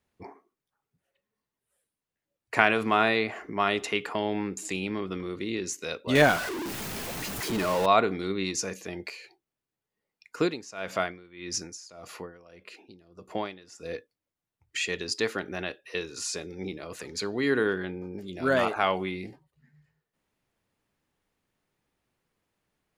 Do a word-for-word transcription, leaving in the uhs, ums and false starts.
kind of my my take home theme of the movie is that, like, yeah, you know, a lot of movies, I think, including sci-fi movies and stuff, where, like, you know, the point is that shit is different than it is, and, you know, things are weirder, and, you know, right. not how we